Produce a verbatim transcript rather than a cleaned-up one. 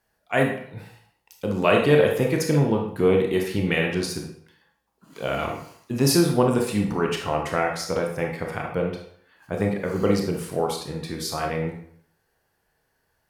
I I like it. I think it's gonna look good if he manages to. Um, this is one of the few bridge contracts that I think have happened. I think everybody's been forced into signing